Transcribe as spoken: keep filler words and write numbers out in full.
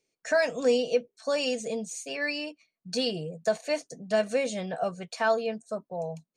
Currently it plays in Serie D, the fifth division of Italian football.